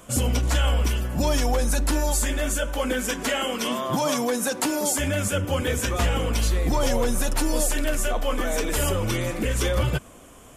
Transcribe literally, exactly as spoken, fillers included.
Boy wenze ku sinenze ponenze down boy wenze ku sinenze ponenze down boy wenze ku sinenze ponenze down